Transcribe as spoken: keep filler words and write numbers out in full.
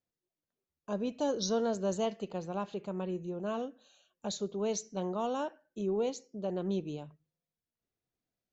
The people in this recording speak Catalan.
Habita zones desèrtiques de l'Àfrica meridional a sud-oest d'Angola i oest de Namíbia.